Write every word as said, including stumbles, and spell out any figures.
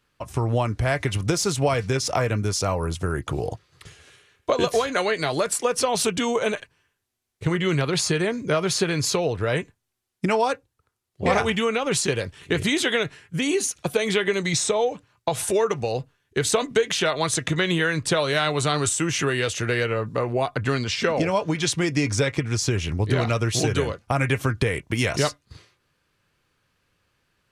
for one package. This is why this item this hour is very cool. But l- wait now, wait now. Let's let's also do an. Can we do another sit-in? The other sit-in sold, right? You know what? Why yeah. don't we do another sit-in? If these are gonna, these things are gonna be so affordable. If some big shot wants to come in here and tell, yeah, I was on with Sushiro yesterday at a, a during the show. You know what? We just made the executive decision. We'll do yeah, another sit-in we'll do it. on a different date. But yes. Yep.